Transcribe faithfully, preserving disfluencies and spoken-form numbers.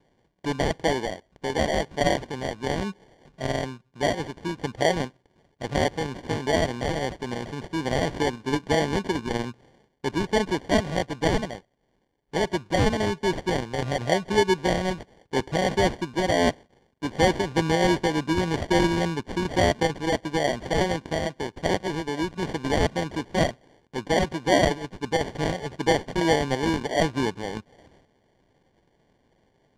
did not say that. They got outclassed in that game, and that was a key component of how things turned out in my estimation. Stephen Ash said going into the game, the defensive front had to dominate. They had to dominate this game. They had home field advantage. Their pass rush to get off because of the noise that would be in the stadium. The Chiefs offense would have to go and silent count. Their tackles are the weakness of the offensive front. But guard to guard, it's the best, it's the best trio in the league, arguably.